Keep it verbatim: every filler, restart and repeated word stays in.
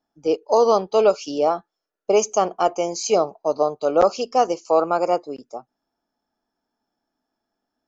de odontología prestan atención odontológica de forma gratuita.